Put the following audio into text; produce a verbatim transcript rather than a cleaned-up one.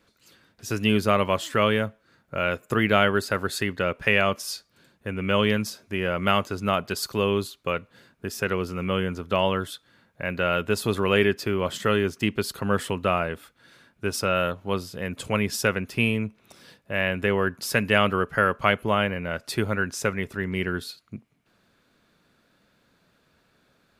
This is news out of Australia. Uh, three divers have received uh, payouts in the millions. The uh, amount is not disclosed, but they said it was in the millions of dollars. And uh, this was related to Australia's deepest commercial dive. This uh, was in twenty seventeen, and they were sent down to repair a pipeline in uh, two hundred seventy-three meters.